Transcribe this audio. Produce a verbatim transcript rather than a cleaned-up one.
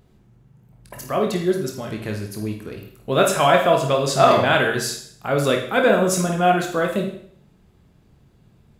It's probably two years at this point. Because it's weekly. Well, that's how I felt about Listen oh. Money Matters. I was like, I've been on Listen Money Matters for, I think,